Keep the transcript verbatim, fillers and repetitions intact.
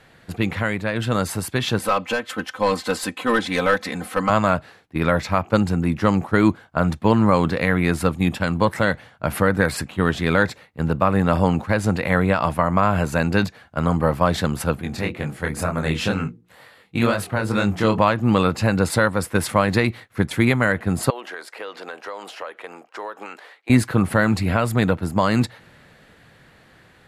has been carried out on a suspicious object which caused a security alert in Fermanagh. The alert happened in the Drumcrew and Bun Road areas of Newtown Butler. A further security alert in the Ballynahone Crescent area of Armagh has ended. A number of items have been taken for examination. U S President Joe Biden will attend a service this Friday for three American soldiers killed in a drone strike in Jordan. He's confirmed he has made up his mind